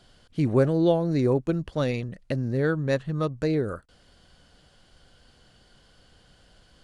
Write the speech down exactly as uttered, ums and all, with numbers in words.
He went along the open plain, and there met him a bear.